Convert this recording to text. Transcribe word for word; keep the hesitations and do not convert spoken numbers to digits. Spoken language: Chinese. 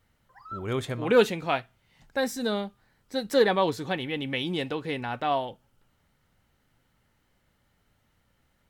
五六千吗？五六千块。但是呢，这这两百五十块里面，你每一年都可以拿到